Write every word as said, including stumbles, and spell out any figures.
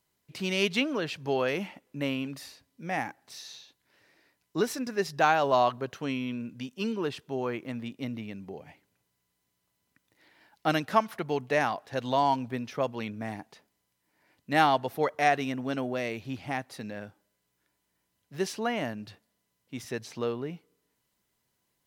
teenage English boy named Matt. Listen to this dialogue between the English boy and the Indian boy. An uncomfortable doubt had long been troubling Matt. Now, before Adian went away, he had to know. "This land," he said slowly,